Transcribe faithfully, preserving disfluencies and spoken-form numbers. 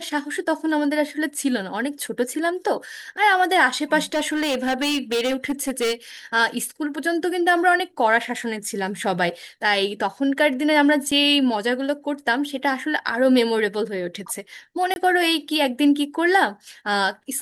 সাহসও তখন আমাদের আসলে ছিল না, অনেক ছোট ছিলাম তো। আর আমাদের আশেপাশটা আসলে এভাবেই বেড়ে উঠেছে যে আহ, স্কুল পর্যন্ত কিন্তু আমরা অনেক কড়া শাসনে ছিলাম সবাই। তাই তখনকার দিনে আমরা যে মজাগুলো করতাম সেটা আসলে আরো মেমোরেবল হয়ে উঠেছে। মনে করো এই কি একদিন কি করলাম, আহ